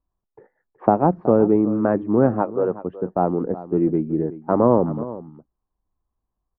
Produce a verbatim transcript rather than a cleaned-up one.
فقط صاحب این مجموعه حق داره پشت فرمون استوری بگیره. تمام.